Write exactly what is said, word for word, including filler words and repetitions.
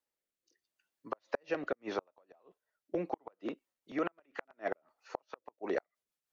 Vesteix amb camisa de coll alt, un corbatí i una americana negra, força peculiar.